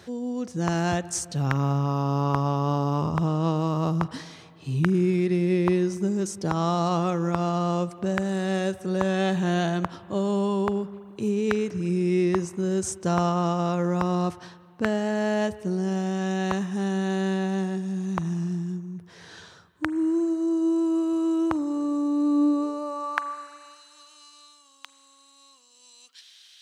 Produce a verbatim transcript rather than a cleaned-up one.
Hold that star, it is the Star of Bethlehem. Oh, it is the Star of Bethlehem.